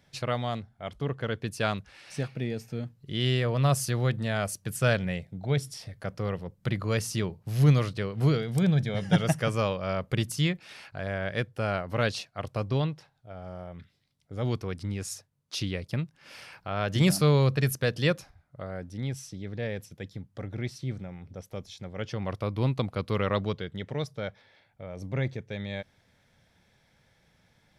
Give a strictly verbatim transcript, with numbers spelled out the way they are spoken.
Роман, Артур Карапетян. Всех приветствую. И у нас сегодня специальный гость, которого пригласил, вынудил, вы, вынудил, я бы даже сказал, прийти. Это врач-ортодонт. Зовут его Денис Чиякин. Денису тридцать пять лет. Денис является таким прогрессивным достаточно врачом-ортодонтом, который работает не просто с брекетами,